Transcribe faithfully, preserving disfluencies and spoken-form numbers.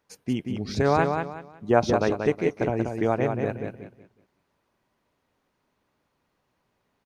Azti museoan jaso daiteke tradizioaren berri.